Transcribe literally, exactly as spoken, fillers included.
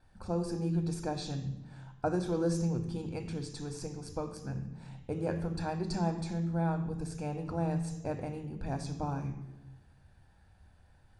Close and eager discussion. Others were listening with keen interest to a single spokesman, and yet from time to time turned round with a scanning glance at any new passer-by.